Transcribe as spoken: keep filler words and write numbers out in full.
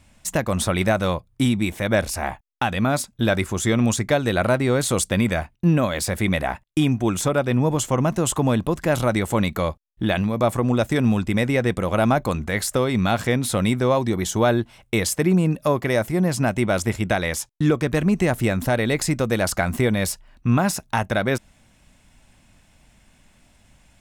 está consolidado y viceversa. Además, la difusión musical de la radio es sostenida, no es efímera. Impulsora de nuevos formatos como el podcast radiofónico, la nueva formulación multimedia de programa con texto, imagen, sonido, audiovisual, streaming o creaciones nativas digitales, lo que permite afianzar el éxito de las canciones más a través